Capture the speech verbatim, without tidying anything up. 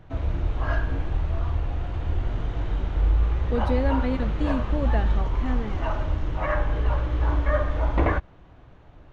我觉得没有第一部的好看哎。